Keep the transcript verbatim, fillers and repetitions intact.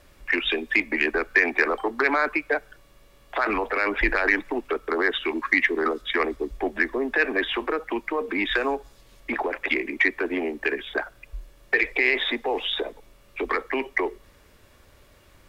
più sensibili ed attenti alla problematica, fanno transitare il tutto attraverso l'ufficio relazioni col pubblico interno e soprattutto avvisano i quartieri, i cittadini interessati, perché essi possano, soprattutto